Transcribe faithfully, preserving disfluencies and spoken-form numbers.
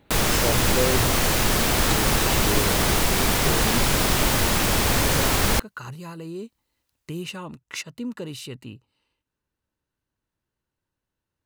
कार्यालये तेषां क्षतिं करिष्यति।